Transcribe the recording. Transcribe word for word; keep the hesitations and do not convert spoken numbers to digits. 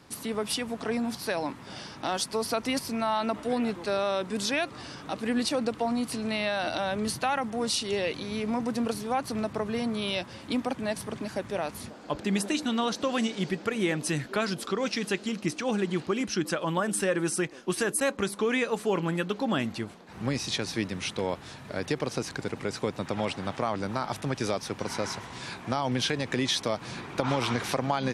И вообще в Украину в целом, что, соответственно, наполнит бюджет, привлечет дополнительные места рабочие, и мы будем развиваться в направлении імпортно-експортних операцій. Оптимістично налаштовані і підприємці. Кажуть, скорочується кількість оглядів, поліпшуються онлайн-сервіси. Усе це прискорює оформлення документів. Мы сейчас видим, что те процессы, которые происходят на таможне, направлены на автоматизацию процессов, на уменьшение количества таможенных формальностей.